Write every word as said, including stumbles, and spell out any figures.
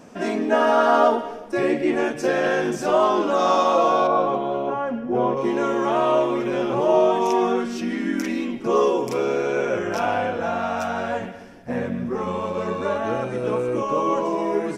And now, taking a chance on love, I'm walking around with a horseshoe in Clover Island. And Brother Rabbit, of course,